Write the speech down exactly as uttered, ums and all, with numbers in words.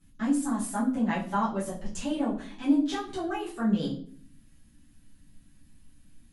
I saw something I thought was a potato and it jumped away from me.